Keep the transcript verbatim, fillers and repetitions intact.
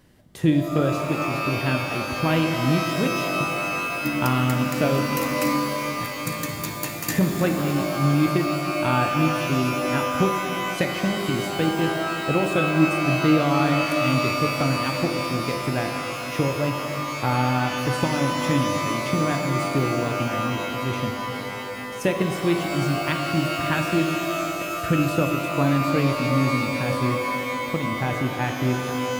Two first switches, we have a play and mute switch. Um, so completely muted, uh, mutes the output section for your speakers. It also mutes the D I and your headphone output, which we'll get to that shortly, uh, for silent tuning. So your tuner out will still work in that mute position. Second switch is the active passive. Pretty self-explanatory if you're using passive, putting passive active.